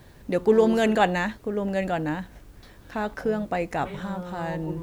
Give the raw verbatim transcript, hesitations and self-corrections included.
เดี๋ยวกูรวมเงินก่อนนะกูรวมเงินก่อนนะค่าเครื่องไปกลับ ห้าพัน